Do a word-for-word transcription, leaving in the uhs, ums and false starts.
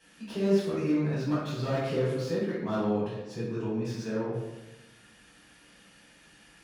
"He cares for him as much as I care for Cedric, my lord," said little Missus Errol.